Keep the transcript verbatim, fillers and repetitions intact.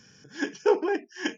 ทำไม